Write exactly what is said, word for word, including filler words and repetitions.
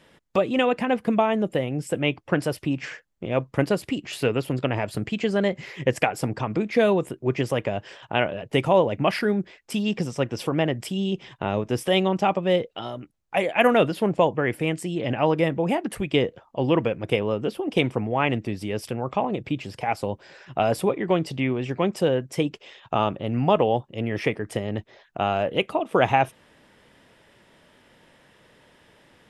But, you know, it kind of combined the things that make Princess Peach, you know, Princess Peach. So this one's going to have some peaches in it. It's got some kombucha, with which is like a, I don't know, they call it like mushroom tea because it's like this fermented tea uh, with this thing on top of it. Um, I, I don't know. This one felt very fancy and elegant, but we had to tweak it a little bit, Michaela. This one came from Wine Enthusiast, and we're calling it Peach's Castle. Uh, so what you're going to do is you're going to take um, and muddle in your shaker tin. Uh, it called for a half